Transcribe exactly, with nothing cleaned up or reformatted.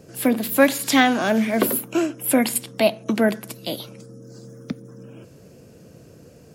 for the first time on her f- first ba- birthday.